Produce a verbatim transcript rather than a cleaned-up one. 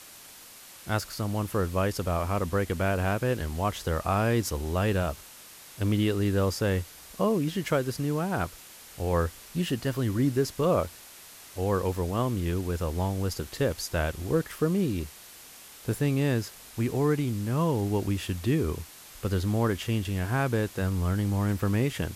Ask someone for advice about how to break a bad habit and watch their eyes light up. Immediately they'll say, "Oh, you should try this new app," or "You should definitely read this book," or overwhelm you with a long list of tips that worked for me. The thing is, we already know what we should do, but there's more to changing a habit than learning more information.